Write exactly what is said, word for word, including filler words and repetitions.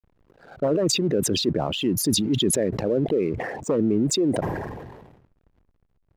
而赖清德则是表示，自己一直在台湾队，在民进党。